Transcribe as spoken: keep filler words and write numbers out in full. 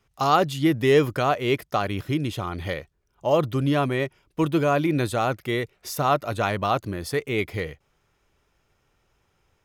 آج یہ دیو کا ایک تاریخی نشان ہے اور دنیا میں پرتگالی نژاد کے سات عجائبات میں سے ایک ہے۔